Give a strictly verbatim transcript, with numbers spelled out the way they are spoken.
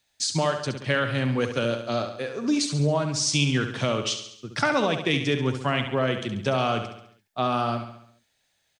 smart to pair him with a, a at least one senior coach, kind of like they did with Frank Reich and Doug. Uh,